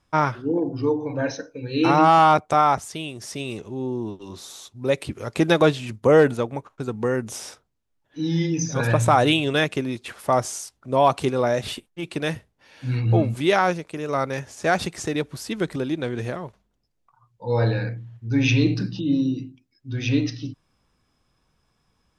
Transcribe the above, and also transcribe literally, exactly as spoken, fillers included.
Ah, O jogo, o jogo conversa com ele. ah, tá, sim, sim. Os Black, aquele negócio de birds, alguma coisa birds. É Isso, uns é. passarinhos, né? Que ele tipo faz. Não, aquele lá é chique, né? Ou Uhum. viagem aquele lá, né? Você acha que seria possível aquilo ali na vida real? Olha, do jeito que, do jeito que